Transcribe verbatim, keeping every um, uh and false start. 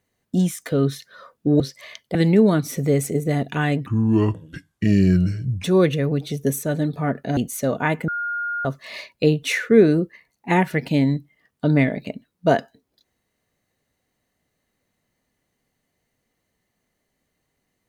East Coast was. Now, the nuance to this is that I grew up in Georgia, which is the southern part of it, so I consider myself a true African American. But